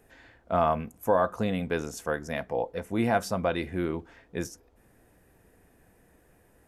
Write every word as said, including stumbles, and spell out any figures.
Um, for our cleaning business, for example, if we have somebody who is